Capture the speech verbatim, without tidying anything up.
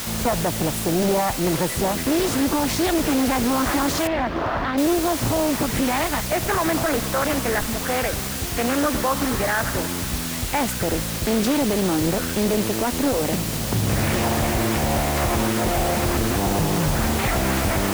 Peuple palestinien من غزة. Please negotiate que nous avons enclenché un nouveau front populaire. Este momento en la historia en que las mujeres tenemos voz y liderazgo. Estere, in giro del mondo in ventiquattro ore.